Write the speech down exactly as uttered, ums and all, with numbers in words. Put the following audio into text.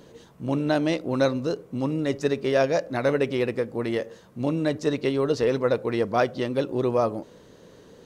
முன்னமே உணர்ந்து முன்னெச்சரிக்கையாக நடவடிக்கை எடுக்கக்கூடிய முன்னெச்சரிக்கையோடு செயல்படக்கூடிய பாக்கியங்கள் உருவாகும்.